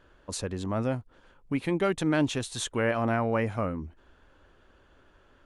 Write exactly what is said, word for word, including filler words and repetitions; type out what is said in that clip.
said his mother. "We can go to Manchester Square on our way home."